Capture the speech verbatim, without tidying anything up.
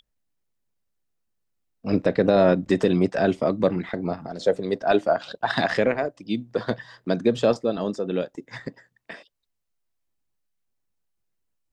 وانت كده اديت المية ألف أكبر من حجمها. أنا شايف المية ألف آخ- آخرها تجيب ما تجيبش أصلا أونصة دلوقتي.